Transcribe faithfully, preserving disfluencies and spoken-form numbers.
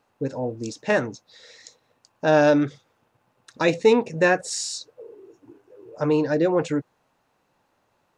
with all of these pens. Um, I think that's, I mean, I don't want to